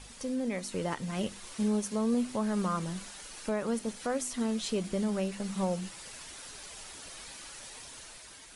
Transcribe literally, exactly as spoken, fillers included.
in the nursery that night and was lonely for her mama, for it was the first time she had been away from home.